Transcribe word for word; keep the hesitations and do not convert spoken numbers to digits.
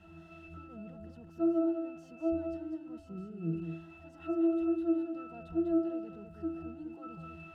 이렇게 적성에 맞는 직업을 찾는 것이 사실 한국 청소년들과 청년들에게도 큰 고민거리죠.